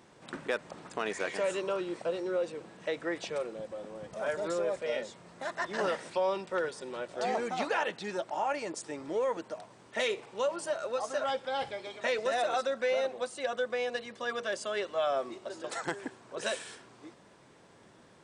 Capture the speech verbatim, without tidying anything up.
You got twenty seconds. So I didn't know you. I didn't realize you. Hey, great show tonight, by the way. Oh, I'm really a fan. You were a fun person, my friend. Dude, you got to do the audience thing more with the. Hey, what was that? What's I'll be the, right back. I hey, what's the other band? Incredible. What's the other band that you play with? I saw you. Um, was that?